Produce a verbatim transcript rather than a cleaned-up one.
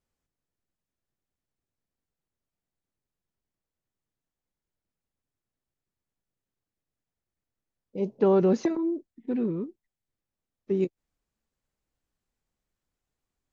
えっと、ロシアンブルーっていう